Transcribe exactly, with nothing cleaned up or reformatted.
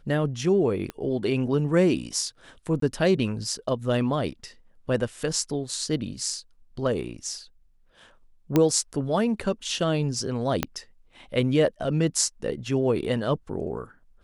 Now joy, old England, raise, for the tidings of thy might by the festal cities blaze. Whilst the wine cup shines in light, and yet amidst that joy and uproar,